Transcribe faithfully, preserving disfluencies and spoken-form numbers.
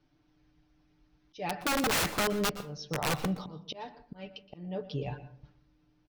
Jacko, Rocco and Nicholas were often called Jack, Mike and Nokia.